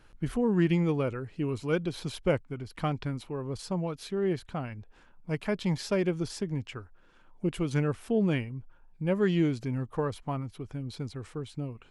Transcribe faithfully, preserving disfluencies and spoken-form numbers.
Before reading the letter, he was led to suspect that its contents were of a somewhat serious kind by catching sight of the signature, which was in her full name, never used in her correspondence with him since her first note.